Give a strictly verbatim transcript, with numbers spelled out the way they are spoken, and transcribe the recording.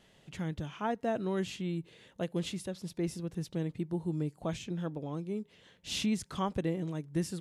trying to hide that, nor is she, like, when she steps in spaces with Hispanic people who may question her belonging, she's confident in, like, this is